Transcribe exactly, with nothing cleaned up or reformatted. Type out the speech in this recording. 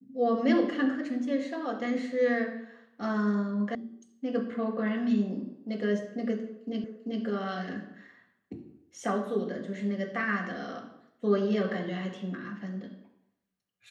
我没有看课程介绍，但是，嗯，我看那个 programming 那个那个那那个小组的，就是那个大的作业，我感觉还挺麻烦的。